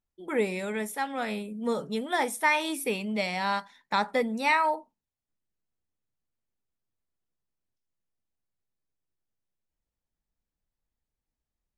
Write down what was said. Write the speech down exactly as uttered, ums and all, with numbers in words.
uống rượu rồi xong rồi mượn những lời say xịn để ờ, tỏ tình nhau.